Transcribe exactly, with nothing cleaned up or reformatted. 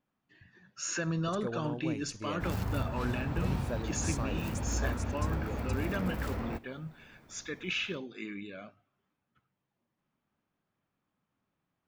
Seminole County is part of the Orlando, Kissimmee, Sanford, Florida Metropolitan Statisticial Area.